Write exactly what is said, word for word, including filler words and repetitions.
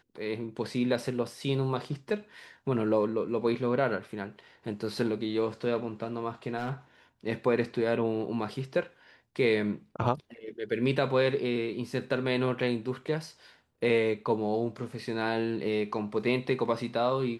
es imposible hacerlo así en un magíster, bueno, lo, lo, lo podéis lograr al final. Entonces lo que yo estoy apuntando más que nada es poder estudiar un, un magíster que Ajá. eh, me permita poder eh, insertarme en otras industrias eh, como un profesional eh, competente, capacitado y